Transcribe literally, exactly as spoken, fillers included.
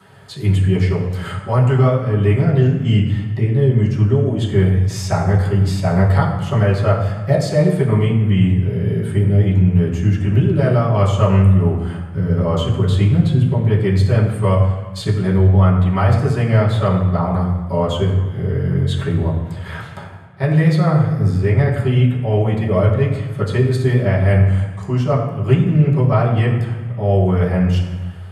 inspiration, hvor han dykker længere ned i denne mytologiske sangerkrig, sangerkamp, som altså er et særligt fænomen, vi øh, finder i den øh, tyske middelalder, og som jo øh, også på et senere tidspunkt bliver genstand for simpelthen operaen Die Meistersänger, som Wagner også øh, skriver. Han læser Sängerkrieg, og i det øjeblik fortælles det, at han krydser Rhinen på vej hjem, og øh, hans